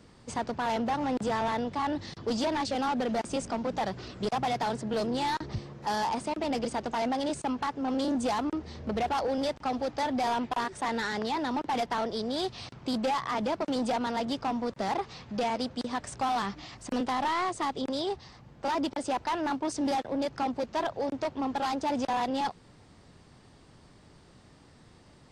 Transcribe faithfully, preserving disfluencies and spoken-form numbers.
satu Palembang menjalankan ujian nasional berbasis komputer. Bila pada tahun sebelumnya uh, S M P Negeri satu Palembang ini sempat meminjam beberapa unit komputer dalam pelaksanaannya, namun pada tahun ini tidak ada peminjaman lagi komputer dari pihak sekolah. Sementara saat ini telah dipersiapkan enam puluh sembilan unit komputer untuk memperlancar jalannya